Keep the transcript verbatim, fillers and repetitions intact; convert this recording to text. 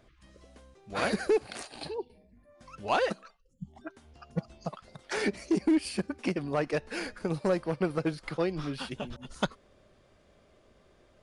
What? What? You shook him like a like one of those coin machines.